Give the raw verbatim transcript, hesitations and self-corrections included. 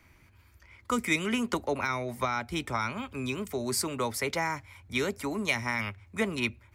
Câu chuyện liên tục ồn ào và thi thoảng những vụ xung đột xảy ra giữa chủ nhà hàng, doanh nghiệp